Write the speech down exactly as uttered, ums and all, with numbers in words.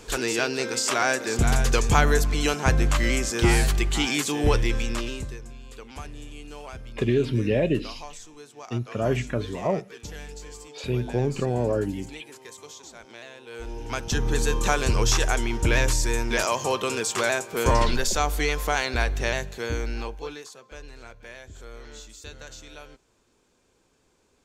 Can a young nigga sliding? The pirates be on high degrees. Give the keys or what they be needing. The money, you know I be. Três mulheres em traje casual se encontram ao ar livre. My drip is a talent, oh shit, I mean blessing. Let her hold on this weapon. From the south, we ain't fighting like Tekken. No bullets are bending like Beckham. She said that she loved me.